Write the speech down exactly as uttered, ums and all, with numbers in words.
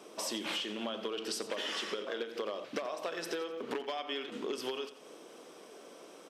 masiv și nu mai dorește să participe electorat. Da, asta este probabil, îți vor